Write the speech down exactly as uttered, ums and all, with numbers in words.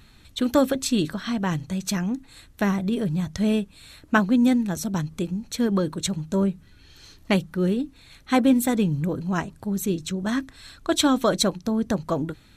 Chúng tôi vẫn chỉ có hai bàn tay trắng và đi ở nhà thuê, mà nguyên nhân là do bản tính chơi bời của chồng tôi. Ngày cưới, hai bên gia đình nội ngoại, cô dì chú bác có cho vợ chồng tôi tổng cộng được